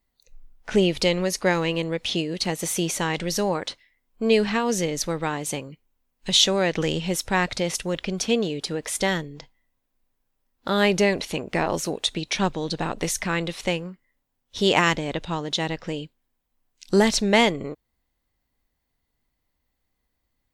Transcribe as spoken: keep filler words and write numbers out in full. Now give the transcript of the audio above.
Clevedon was growing in repute as a seaside resort. New houses were rising. Assuredly his practice would continue to extend. "I don't think girls ought to be troubled about this kind of thing," he added apologetically. "Let men